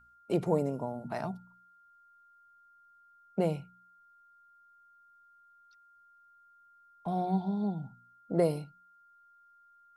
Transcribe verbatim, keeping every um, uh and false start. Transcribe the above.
보이는 건가요? 네. 어, 네.